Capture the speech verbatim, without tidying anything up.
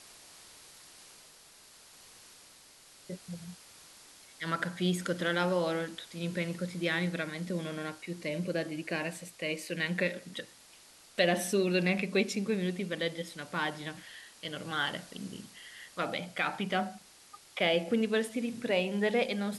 Eh, ma capisco, tra lavoro e tutti gli impegni quotidiani, veramente uno non ha più tempo da dedicare a se stesso, neanche, cioè, per assurdo, neanche quei cinque minuti per leggersi una pagina. È normale, quindi vabbè, capita. Ok, quindi vorresti riprendere e non